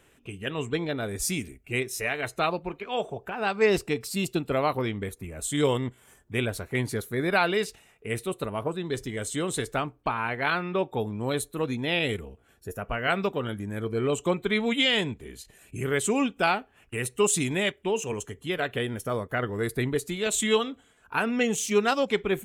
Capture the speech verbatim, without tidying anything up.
que ya nos vengan a decir que se ha gastado, porque, ojo, cada vez que existe un trabajo de investigación de las agencias federales, estos trabajos de investigación se están pagando con nuestro dinero, se está pagando con el dinero de los contribuyentes. Y resulta que estos ineptos, o los que quiera que hayan estado a cargo de esta investigación, han mencionado que,